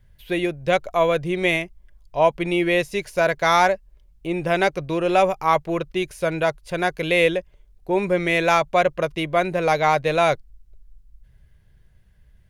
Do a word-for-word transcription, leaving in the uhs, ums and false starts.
विश्वयुद्धक अवधिमे, औपनिवेशिक सरकार ईंधनक दुर्लभ आपूर्तिक संरक्षणक लेल कुम्भ मेला पर प्रतिबन्ध लगा देलक।